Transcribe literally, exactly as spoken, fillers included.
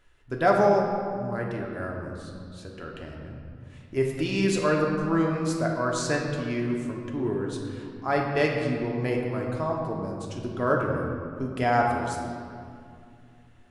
"The devil, my dear Aramis," said D'Artagnan, "if these are the prunes that are sent to you from Tours, I beg you will make my compliments to the gardener who gathers them."